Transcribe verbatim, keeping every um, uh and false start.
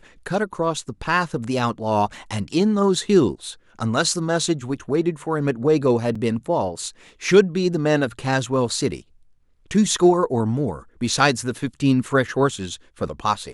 cut across the path of the outlaw, and in those hills, unless the message which waited for him at Wago had been false, should be the men of Caswell City, two score or more, besides the fifteen fresh horses for the posse.